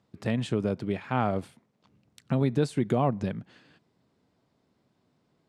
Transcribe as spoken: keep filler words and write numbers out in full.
potential that we have, and we disregard them.